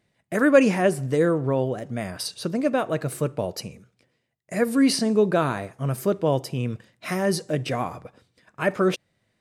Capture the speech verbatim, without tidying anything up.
Everybody has their role at Mass. So think about like a football team. Every single guy on a football team has a job. I personally